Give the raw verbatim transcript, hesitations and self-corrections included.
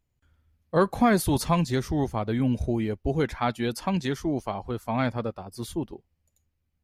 而快速仓颉输入法的用户也不会察觉仓颉输入法会妨碍他的打字速度。